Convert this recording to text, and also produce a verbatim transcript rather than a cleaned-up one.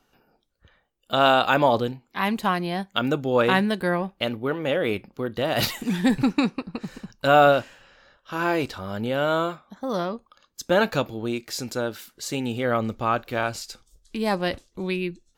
Uh, I'm Alden. I'm Tanya. I'm the boy. I'm the girl. And we're married. We're dead. uh, hi, Tanya. Hello. It's been a couple weeks since I've seen you here on the podcast. Yeah, but we